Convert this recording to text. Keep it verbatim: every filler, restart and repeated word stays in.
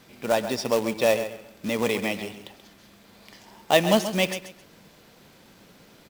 to Rajya Sabha, which I never imagined. I must make